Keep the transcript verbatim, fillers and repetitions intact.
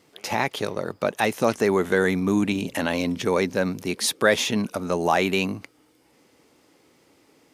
spectacular, but I thought they were very moody and I enjoyed them. The expression of the lighting